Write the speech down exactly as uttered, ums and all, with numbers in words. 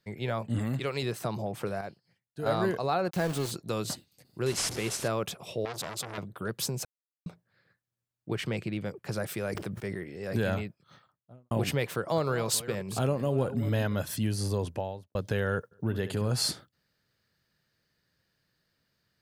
You know, mm-hmm. you don't need a thumb hole for that. Dude, um, re- a lot of the times those those really spaced out holes also have grips inside them, which make it even, because I feel like the bigger, like yeah. you need, which make for unreal spins. I don't know what Mammoth uses those balls, but they're ridiculous.